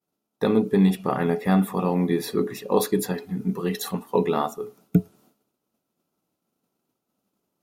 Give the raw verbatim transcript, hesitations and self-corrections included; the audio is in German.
Damit bin ich bei einer Kernforderung dieses wirklich ausgezeichneten Berichts von Frau Glase.